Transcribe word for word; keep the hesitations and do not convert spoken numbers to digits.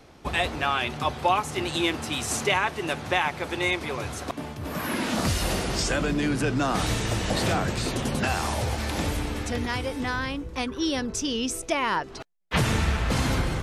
At nine, a Boston E M T stabbed in the back of an ambulance. seven News at nine starts now. Tonight at nine, an E M T stabbed.